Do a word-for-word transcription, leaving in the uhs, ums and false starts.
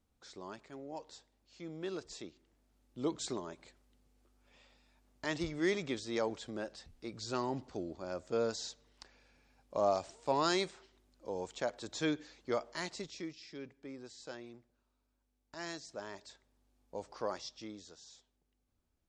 looks like and what humility looks like. And he really gives the ultimate example. Uh, verse uh, five of chapter two, your attitude should be the same as that of Christ Jesus.